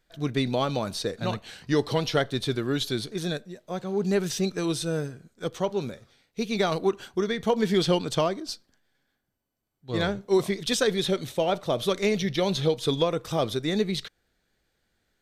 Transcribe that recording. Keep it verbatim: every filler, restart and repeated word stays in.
Would be my mindset. And Not the, you're contracted to the Roosters, isn't it? Like, I would never think there was a, a problem there. He can go. Would, would it be a problem if he was helping the Tigers? Well, you know, or if he, just say if he was helping five clubs, like Andrew Johns helps a lot of clubs. At the end of his